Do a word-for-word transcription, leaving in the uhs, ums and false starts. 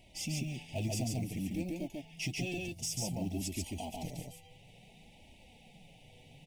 сын Александр Филипенко читает свободовских авторов.